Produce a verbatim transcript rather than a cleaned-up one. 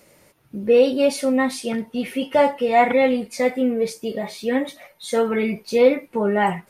Bell és una científica que ha realitzat investigacions sobre el gel polar.